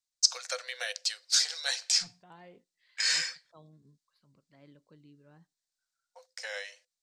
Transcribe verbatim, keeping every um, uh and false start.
ascoltarmi Matthew, il Matthew. Dai, questo è un, questo è un bordello quel libro, eh. Ok.